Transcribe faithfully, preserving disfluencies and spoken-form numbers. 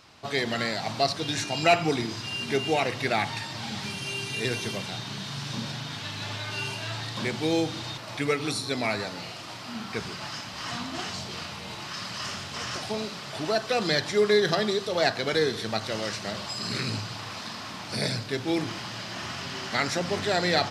ওকে মানে আব্বাসকে যদি সম্রাট বলি, টেপু আর একটি রাট, এই হচ্ছে কথা। টেপু টিউবারকুলোসিসে মারা যান। টেপু তখন খুব একটা ম্যাচিওর এজ হয়নি, তবে একেবারে সে বাচ্চা বয়স নয়। টেপুর গান সম্পর্কে আমি